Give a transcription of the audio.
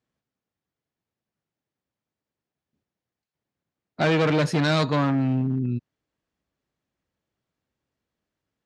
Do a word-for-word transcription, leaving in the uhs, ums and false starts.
Algo relacionado con